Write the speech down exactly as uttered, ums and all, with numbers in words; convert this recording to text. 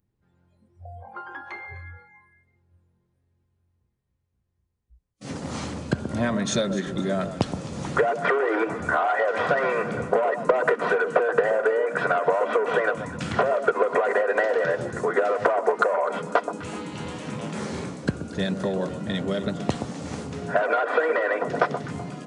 How many subjects we got? Got three. I have seen white buckets that appear to have eggs, and I've also seen a tub that looked like it had an egg in it. We got a probable cause. ten four. Any weapons? Have not seen any.